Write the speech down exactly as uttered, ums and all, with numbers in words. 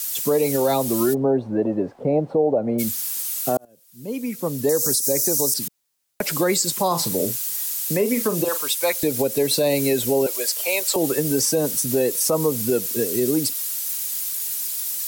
spreading around the rumors that it is canceled. I mean, uh, maybe from their perspective, let's see, as much grace as possible. Maybe from their perspective, what they're saying is, well, it was canceled in the sense that some of the, at least